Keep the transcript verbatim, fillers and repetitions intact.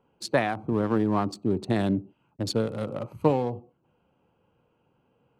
staff, whoever he wants to attend, as a, a, a full